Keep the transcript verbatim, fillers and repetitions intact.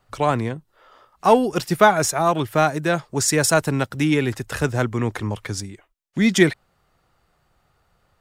أوكرانيا، أو ارتفاع أسعار الفائدة والسياسات النقدية اللي تتخذها البنوك المركزية. ويجي